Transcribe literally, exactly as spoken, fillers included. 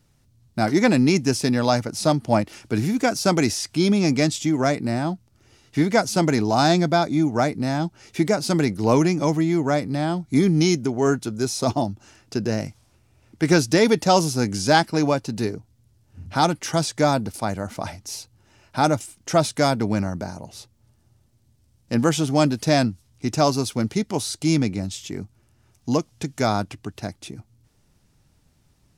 Now, you're going to need this in your life at some point, but if you've got somebody scheming against you right now, if you've got somebody lying about you right now, if you've got somebody gloating over you right now, you need the words of this psalm today. Because David tells us exactly what to do, how to trust God to fight our fights, how to f- trust God to win our battles. In verses one to ten, he tells us when people scheme against you, look to God to protect you.